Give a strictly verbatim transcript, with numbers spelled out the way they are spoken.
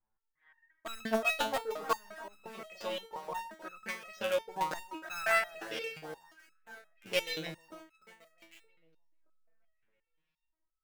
Bueno, zapatos de pluma como que son un poco altos, pero creo que solo como una cara de, del evento.